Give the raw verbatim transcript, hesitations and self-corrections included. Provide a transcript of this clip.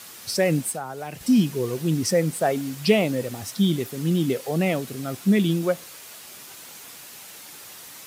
senza l'articolo, quindi senza il genere maschile, femminile o neutro in alcune lingue,